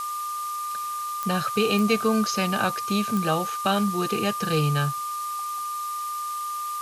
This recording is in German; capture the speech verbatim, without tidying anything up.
Nach Beendigung seiner aktiven Laufbahn wurde er Trainer.